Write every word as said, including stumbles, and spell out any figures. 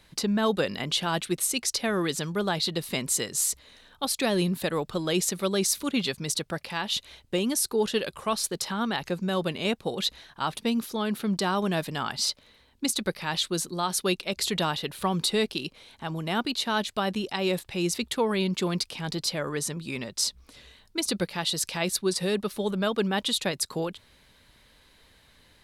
to Melbourne and charged with six terrorism-related offences. Australian Federal Police have released footage of Mister Prakash being escorted across the tarmac of Melbourne Airport after being flown from Darwin overnight. Mister Prakash was last week extradited from Turkey and will now be charged by the A F P's Victorian Joint Counter-Terrorism Unit. Mister Prakash's case was heard before the Melbourne Magistrates Court